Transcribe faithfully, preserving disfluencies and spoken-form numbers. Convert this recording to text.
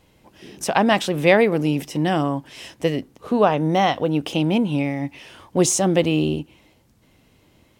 So I'm actually very relieved to know that who I met when you came in here was somebody